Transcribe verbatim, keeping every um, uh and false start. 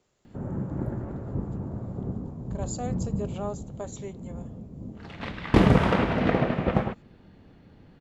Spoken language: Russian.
красавица держалась до последнего.